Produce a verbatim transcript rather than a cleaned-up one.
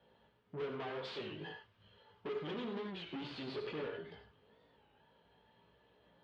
When Miocene, with many new species appearing.